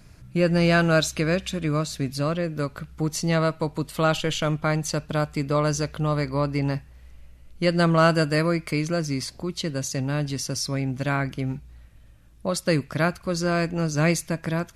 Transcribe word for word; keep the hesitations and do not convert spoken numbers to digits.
Jedne januarske večeri u osvit zore, dok pucnjava poput flaše šampanjca prati dolazak nove godine, jedna mlada devojka izlazi iz kuće da se nađe sa svojim dragim. Ostaju kratko zajedno, zaista kratko,